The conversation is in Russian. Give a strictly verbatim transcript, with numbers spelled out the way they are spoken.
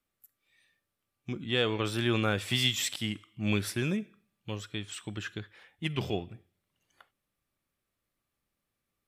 Я его разделил на физический, мысленный, можно сказать в скобочках, и духовный.